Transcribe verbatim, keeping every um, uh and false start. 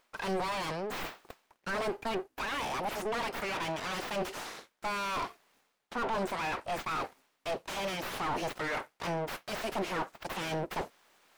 and land on a good day. This is not exciting, and I think the problem for that is that it kind of so his that, and if we can help the town to